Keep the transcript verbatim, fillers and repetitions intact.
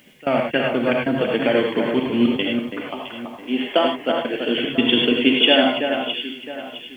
Această variantă pe care o propun nu e distanța care să justice să fie cea